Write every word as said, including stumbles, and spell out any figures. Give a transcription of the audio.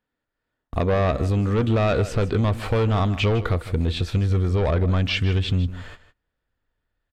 Aber so ein Riddler ist halt immer voll nah am Joker, finde ich. Das finde ich sowieso allgemein schwierig, einen